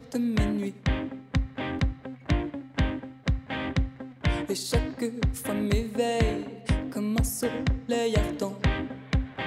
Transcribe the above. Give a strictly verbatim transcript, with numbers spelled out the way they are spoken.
de minuit. Et chaque fois m'éveille comme un soleil ardent.